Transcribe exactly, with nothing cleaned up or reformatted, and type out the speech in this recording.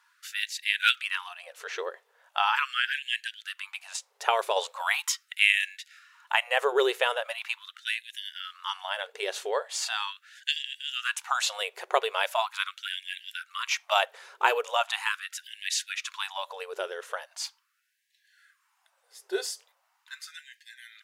outfit, and I'll be downloading it for sure. Uh, I don't mind. I don't mind double dipping because Towerfall's great, and I never really found that many people to play it with um, online on P S four. So uh, that's personally probably my fault because I don't play online all that much. But I would love to have it on my Switch to play locally with other friends. Is this been something we played on